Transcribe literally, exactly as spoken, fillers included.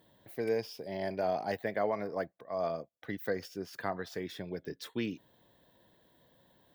for this, and uh, I think I want to like uh, preface this conversation with a tweet